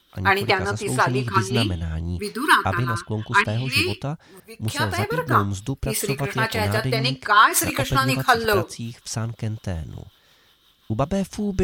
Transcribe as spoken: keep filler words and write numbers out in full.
a několika zasloužených vyznamenání, aby na sklonku svého života musel za týdnou mzdu pracovat jako nádeník na opevňovacích pracích v Sankenténu. U Babéfů